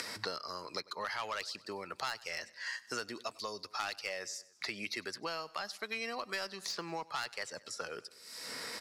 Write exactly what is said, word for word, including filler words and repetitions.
the um, like, or how would I keep doing the podcast? Because I do upload the podcast to YouTube as well. But I just figured, you know what? Maybe I'll do some more podcast episodes.